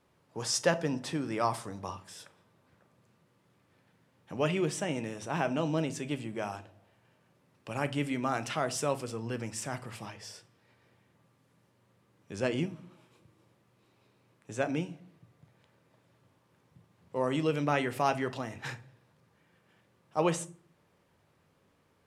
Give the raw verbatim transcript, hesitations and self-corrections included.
was step into the offering box. And what he was saying is, I have no money to give you, God, but I give you my entire self as a living sacrifice. Is that you? Is that me? Or are you living by your five-year plan? I wish,